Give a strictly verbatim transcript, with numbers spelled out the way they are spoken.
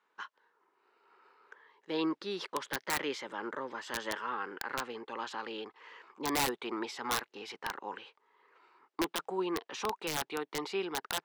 Vein kiihkosta tärisevän rouva Sazeran ravintolasaliin ja näytin, missä markiisitar oli. Mutta kuin sokeat, joiden silmät